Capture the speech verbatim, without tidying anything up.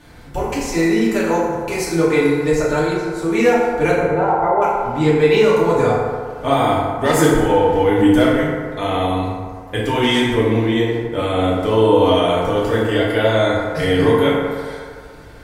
por qué se dedican o qué es lo que les atraviesa en su vida. Pero antes de nada, Howard, bienvenido, ¿cómo te va? Ah, gracias por, por invitarme. Uh, estoy bien, estoy muy bien. Uh, todo, uh, todo tranquilo acá en Roca.